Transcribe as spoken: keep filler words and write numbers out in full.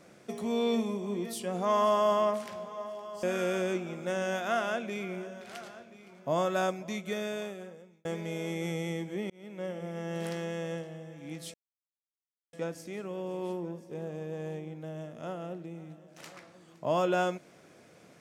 کوچه ها این علی عالم دیگه نمیبینه هیچ کسی رو این علی عالم